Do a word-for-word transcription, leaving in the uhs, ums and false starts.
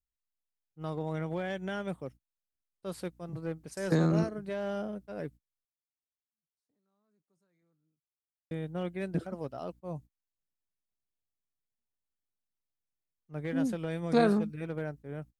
No, como que no puede haber nada mejor. Entonces, cuando te empezáis a Sí, cerrar, ya cagáis. no, es cosa de que Eh, no lo quieren dejar botado el juego. No quieren mm, hacer lo mismo que hizo claro. el developer anterior.